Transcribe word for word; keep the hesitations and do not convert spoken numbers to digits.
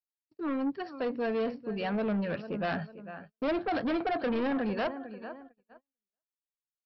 En este momento estoy todavía estudiando en la universidad. ¿Ya listo, ya listo la terminé en realidad?